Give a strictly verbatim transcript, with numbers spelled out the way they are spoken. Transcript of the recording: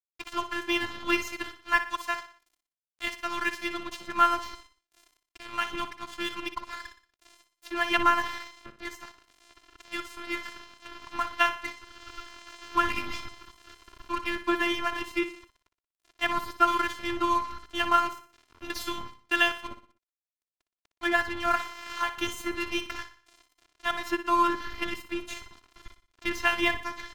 No, pues mira, te voy a decir una cosa. He estado recibiendo muchas llamadas. Me imagino que no soy el único. Si una llamada empieza, yo soy el comandante. Cuelguen. Porque después de ahí van a decir, hemos estado recibiendo llamadas de su teléfono. Oiga, señora, ¿a qué se dedica? Llámese todo el, el speech que se avienta.